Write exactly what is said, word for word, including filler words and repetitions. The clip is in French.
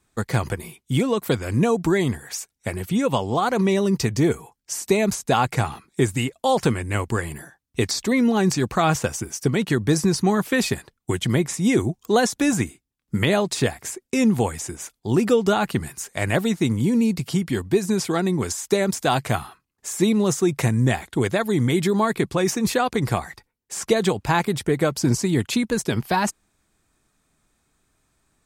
or company, you look for the no-brainers. And if you have a lot of mailing to do, Stamps dot com is the ultimate no-brainer. It streamlines your processes to make your business more efficient, which makes you less busy. Mail checks, invoices, legal documents, and everything you need to keep your business running with Stamps dot com. Seamlessly connect with every major marketplace and shopping cart. Schedule package pickups and see your cheapest and fast